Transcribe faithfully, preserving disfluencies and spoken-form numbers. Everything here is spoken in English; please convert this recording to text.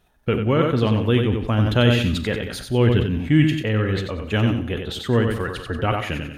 But workers on illegal plantations get exploited and huge areas of jungle get destroyed for its production.